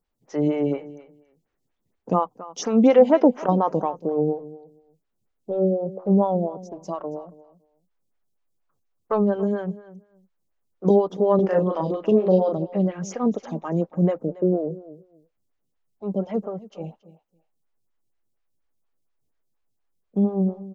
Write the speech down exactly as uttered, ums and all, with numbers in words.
그치. 그러니까 준비를 해도 불안하더라고. 오, 고마워, 진짜로. 그러면은 너 조언대로 나도 좀 더 남편이랑 시간도 잘 많이 보내보고 한번 해볼게. 음,